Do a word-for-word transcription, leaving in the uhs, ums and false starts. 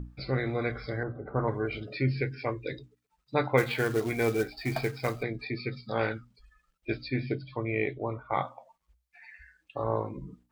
It's running Linux, so here's the kernel version two six something. Not quite sure, but we know that it's two six something, two six nine, just two six twenty-eight, one hop. Um,